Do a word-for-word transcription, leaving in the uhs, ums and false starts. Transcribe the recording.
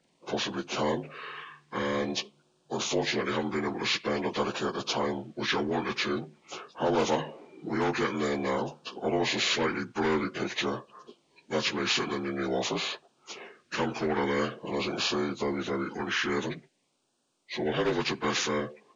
possibly can, and unfortunately haven't been able to spend or dedicate the time which I wanted to. However, we are getting there now. Although it's a slightly blurry picture, that's me sitting in the new office. Camcorder there, and as you can see, very, very unshaven. So we'll head over to Betfair